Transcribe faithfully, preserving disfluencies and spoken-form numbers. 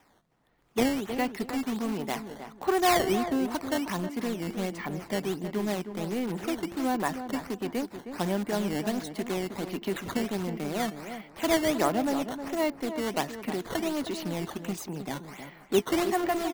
네, 이제가 교통정보입니다. 코로나십구 확산 방지를 위해 잠자리 이동할 때는 세수와 마스크 쓰기 등 전염병 예방 수칙을 더 지켜주셔야 되는데요. 차량을 여러 명이 탑승할 때도 마스크를 착용해 주시면 좋겠습니다. 예측은 삼 강